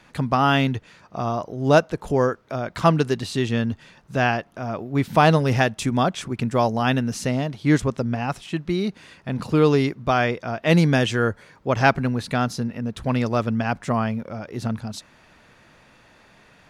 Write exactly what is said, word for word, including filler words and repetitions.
combined uh, let the court uh, come to the decision that uh, we finally had too much. We can draw a line in the sand. Here's what the math should be. And clearly, by uh, any measure, what happened in Wisconsin in the twenty eleven map drawing uh, is unconstitutional.